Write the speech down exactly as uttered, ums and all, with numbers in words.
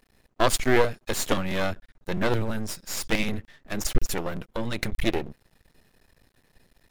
Austria, Estonia, the Netherlands, Spain, and Switzerland only competed